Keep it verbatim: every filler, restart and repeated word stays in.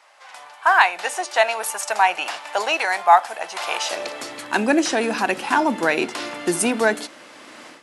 Hi, this is Jenny with System I D, the leader in barcode education. I'm going to show you how to calibrate the Zebra